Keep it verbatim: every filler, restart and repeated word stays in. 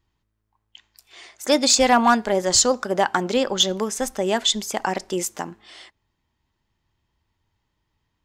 Следующий роман произошел, когда Андрей уже был состоявшимся артистом.